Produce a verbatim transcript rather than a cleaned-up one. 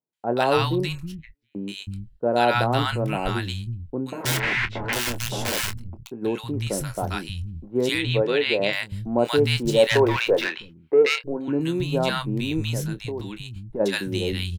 अलाउद्दीन अलाउद्दीन खिलजी खिलजी कराधान कराधान प्रणाली प्रणाली उन्नीस सौ छब्बीस लोधी लोधी संस्थाही संस्थाही जेड़ी जेड़ी बड़े बड़े गए गए मते मते चीरे चीरे तोड़ी तोड़ी चली चली ते ते उन्नवीं उन्नवीं जां जां बीसवीं बीसवीं सदी सदी तोड़ी तोड़ी चलदी चलदी रही। रही।